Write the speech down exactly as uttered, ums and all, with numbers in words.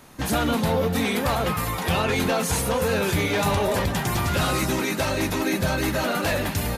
تنمو دیوار یاری دست و بغیاو داری دوری داری دوری داری داره